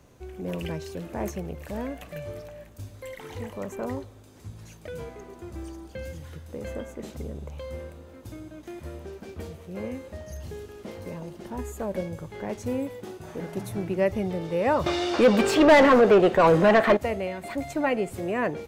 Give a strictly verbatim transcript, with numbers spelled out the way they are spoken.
매운맛이 좀 빠지니까 헹궈서 빼서 쓰시면 돼요. 여기에 양파 썰은 것까지 이렇게 준비가 됐는데요. 이게 무치기만 하면 되니까 얼마나 간단해요. 상추만 있으면